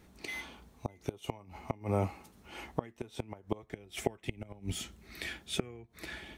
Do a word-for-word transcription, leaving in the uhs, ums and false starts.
like this one. I'm gonna write this in my book as fourteen ohms. So